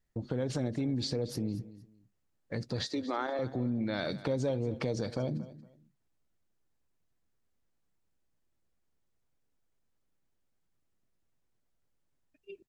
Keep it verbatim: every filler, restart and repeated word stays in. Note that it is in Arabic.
وخلال سنتين مش ثلاث سنين. التشطيب معاه يكون كذا غير كذا، فاهم؟